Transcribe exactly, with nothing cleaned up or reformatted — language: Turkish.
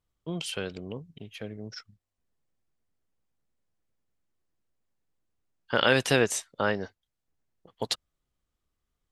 Bunu mu söyledim lan? İlker Gümüşoluk. Ha, evet evet. Aynı. O